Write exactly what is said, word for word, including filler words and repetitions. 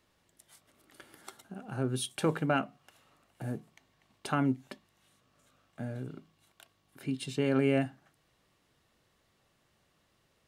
I was talking about uh, timed uh, features earlier.